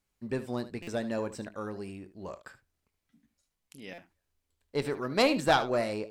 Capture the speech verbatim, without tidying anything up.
ambivalent because I know it's an early look. Yeah. If it remains that way,